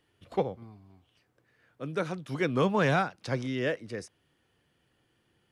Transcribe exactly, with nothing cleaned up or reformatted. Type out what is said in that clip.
있고 음. 언덕 한 두 개 넘어야 자기의 이제